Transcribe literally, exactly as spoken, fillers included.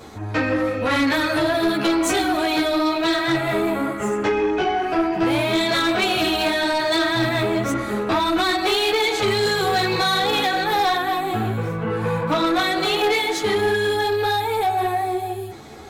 When I look into your eyes, then I realize all I need is you in my life. All I need is you in my life.